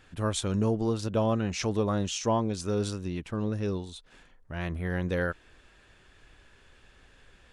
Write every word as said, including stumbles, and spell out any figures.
torso noble as the dawn and shoulder lines strong as those of the eternal hills ran here and there.